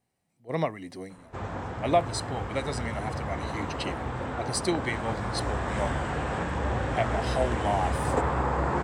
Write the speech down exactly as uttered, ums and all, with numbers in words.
what am I really doing here? I love the sport, but that doesn't mean I have to run a huge gym. I can still be involved in the sport and not have my whole life